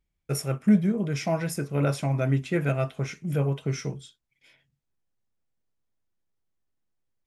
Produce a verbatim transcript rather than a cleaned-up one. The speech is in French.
Ça serait plus dur de changer cette relation d'amitié vers autre, ch- vers autre chose.